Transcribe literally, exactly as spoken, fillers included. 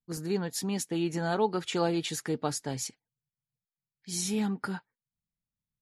сдвинуть с места единорога в человеческой ипостаси. «Земка!»